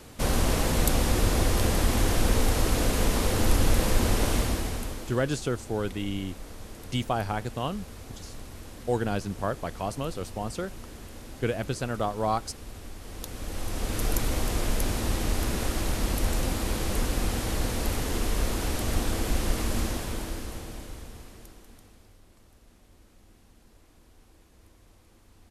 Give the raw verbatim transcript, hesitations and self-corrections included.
To register for the DeFi Hackathon, which is organized in part by Cosmos, our sponsor, go to epicenter dot rocks.